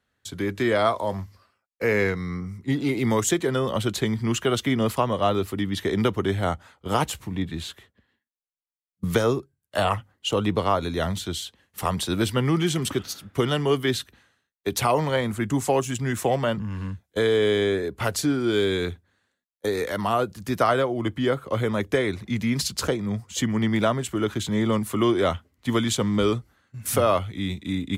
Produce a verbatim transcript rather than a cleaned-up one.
til det, det er om, øhm, I, I må sætte jer ned og så tænke, nu skal der ske noget fremadrettet, fordi vi skal ændre på det her retspolitisk. Hvad er så Liberal Alliances fremtid? Hvis man nu ligesom skal på en eller anden måde viske tavlen ren, fordi du er forholdsvis ny formand, mm-hmm. øh, partiet øh, er meget, det er dig der, Ole Birk og Henrik Dahl, i de eneste tre nu, Simon Emil Ammitzbøll og Christian Egelund, forlod jeg, de var ligesom med mm-hmm. før i, i, i